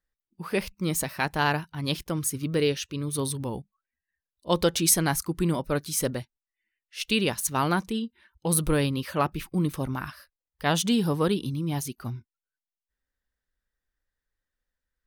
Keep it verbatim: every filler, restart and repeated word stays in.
Uchechtne sa chatár a nechtom si vyberie špinu zo zubov. Otočí sa na skupinu oproti sebe. Štyria svalnatí, ozbrojení chlapi v uniformách. Každý hovorí iným jazykom.